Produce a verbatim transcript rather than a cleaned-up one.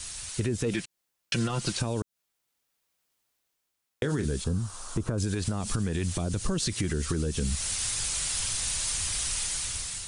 It is a decision not to tolerate their religion, because it is not permitted by the persecutor's religion.